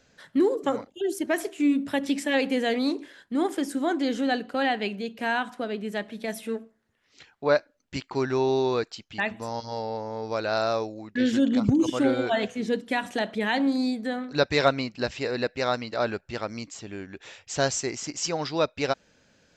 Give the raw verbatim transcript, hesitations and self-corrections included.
Nous, enfin, toi, Ouais. je sais pas si tu pratiques ça avec tes amis. Nous, on fait souvent des jeux d'alcool avec des cartes ou avec des applications. Ouais, Piccolo, euh, Exact. typiquement, voilà, ou des Le jeux jeu de du cartes comme bouchon le, avec les jeux de cartes, la pyramide. la pyramide, la, fi- euh, la pyramide. Ah, le pyramide, c'est le, le- ça, c'est, c'est- si on joue à pyramide.